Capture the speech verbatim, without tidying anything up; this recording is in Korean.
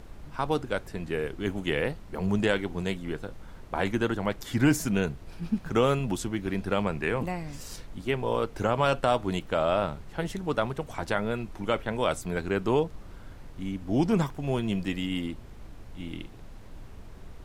하버드 같은 이제 외국의 명문 대학에 보내기 위해서 말 그대로 정말 기를 쓰는 그런 모습을 그린 드라마인데요. 네. 이게 뭐 드라마다 보니까 현실보다는 좀 과장은 불가피한 것 같습니다. 그래도 이 모든 학부모님들이 이